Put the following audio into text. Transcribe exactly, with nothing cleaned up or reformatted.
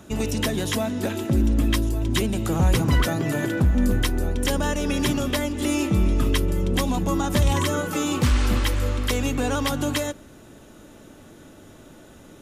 With it, I swagger. Jenny car, I'm a tanga. Somebody me need no Bentley. Mama, put my face selfie. Baby, but I'm out to get.